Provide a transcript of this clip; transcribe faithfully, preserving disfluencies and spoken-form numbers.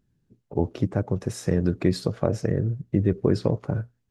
o que está acontecendo, o que eu estou fazendo e depois voltar.